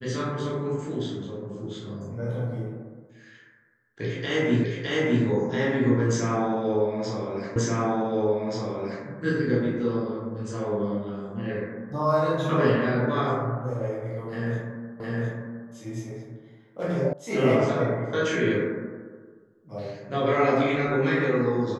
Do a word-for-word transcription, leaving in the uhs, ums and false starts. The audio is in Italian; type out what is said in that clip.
Esatto, sono confuso, sono confuso. Vai tranquillo. Perché epico, epico, epico pensavo, non so, pensavo, non so, capito? Pensavo, magari. No, hai Va ragione, bene, eh, va. non era epico come... eh, eh, Sì, sì. Ok, sì, allora, epico, fa- epico. faccio io. Vai. No, però la Divina Commedia lo devo